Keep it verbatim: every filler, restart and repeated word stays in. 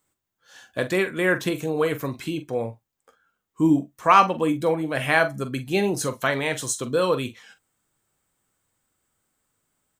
That they, they're taking away from people who probably don't even have the beginnings of financial stability